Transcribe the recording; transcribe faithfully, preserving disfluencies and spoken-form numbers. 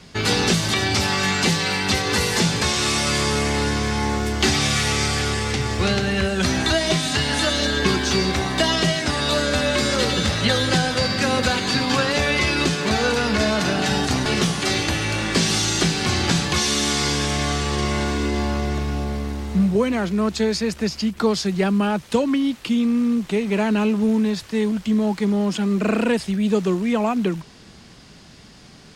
Buenas noches, este chico se llama Tommy King. Qué gran álbum este último que hemos recibido, The Real Underground.